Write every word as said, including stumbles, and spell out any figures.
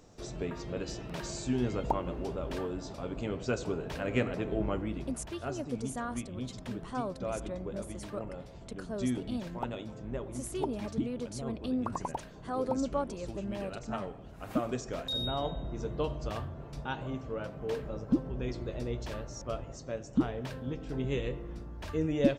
space medicine. As soon as I found out what that was, I became obsessed with it. And again, I did all my reading. And speaking as of the disaster which had compelled Mister and Missus Brooke to close the inn, Cecilia had alluded to an inquest held on the body of the murdered man. I found this guy. And now he's a doctor at Heathrow Airport, does a couple of days with the N H S, but he spends time literally here in the air